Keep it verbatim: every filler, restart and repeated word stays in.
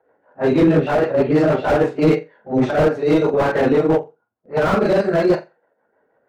هيجيب لي مش عارف اجهزه مش عارف ايه ومش عارف ايه وهكلمه. يا عم جهاز نريح.